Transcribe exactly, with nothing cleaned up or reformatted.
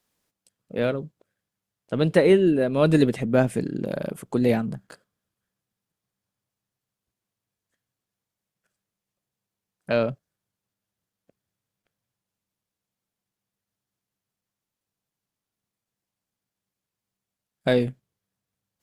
يا رب. طب انت ايه المواد اللي بتحبها في ال... في الكلية عندك؟ اه. ايوه.